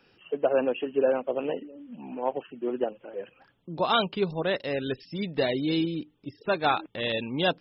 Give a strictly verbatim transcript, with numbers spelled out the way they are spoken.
saddexdan oo shir jilaan qabanay mowqifkii dawladda taageerna go'aankii hore ee la sii daayay isaga miyaad